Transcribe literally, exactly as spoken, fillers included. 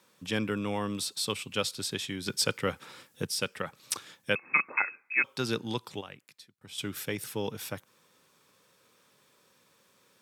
gender norms, social justice issues, et cetera, et cetera. What does it look like to pursue faithful, effective